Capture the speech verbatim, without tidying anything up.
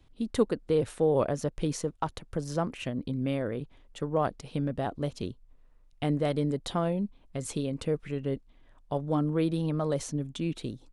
He took it therefore as a piece of utter presumption in Mary to write to him about Letty, and that in the tone, as he interpreted it, of one reading him a lesson of duty,